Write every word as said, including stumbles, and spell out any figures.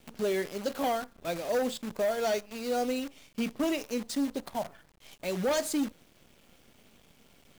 player in the car, like an old school car, like, you know what I mean? He put it into the car. And once he